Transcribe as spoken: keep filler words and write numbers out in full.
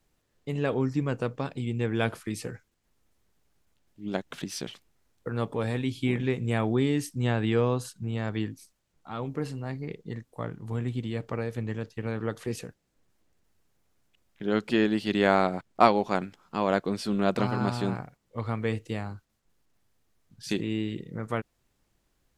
en la última etapa y viene Black Freezer. Black Freezer. Pero no puedes Bueno, elegirle ni a Whis, ni a Dios, ni a Bills. A un personaje el cual vos elegirías para defender la tierra de Black Freezer. creo que elegiría a Gohan ahora con su nueva transformación. Ah, Gohan Bestia. Sí. Sí, me parece.